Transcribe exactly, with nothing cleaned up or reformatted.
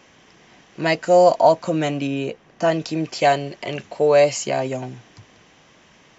Michael Olcomendy Tan Kim Tian and Koeh Sia Yong